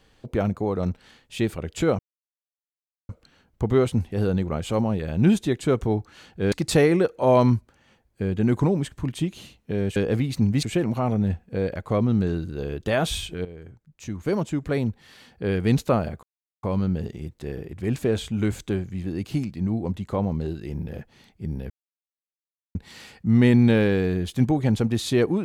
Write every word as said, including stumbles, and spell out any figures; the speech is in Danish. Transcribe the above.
Bjarne Corydon, chefredaktør på Børsen. Jeg hedder Nikolaj Sommer, jeg er nyhedsdirektør på. Jeg skal tale om øh, den økonomiske politik. Øh, avisen Vi Socialdemokraterne øh, er kommet med øh, deres øh, tyve femogtyve-plan. Øh, Venstre er kommet med et, øh, et velfærdsløfte. Vi ved ikke helt endnu, om de kommer med en... Øh, en øh, men øh, Sten Bock, som det ser ud